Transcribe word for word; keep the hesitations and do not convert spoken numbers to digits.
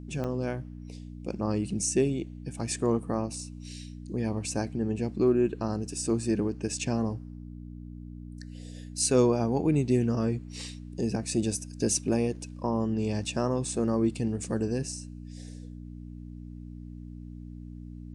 channel there. But now you can see, if I scroll across, we have our second image uploaded and it's associated with this channel. So uh, what we need to do now is actually just display it on the uh, channel. So now we can refer to this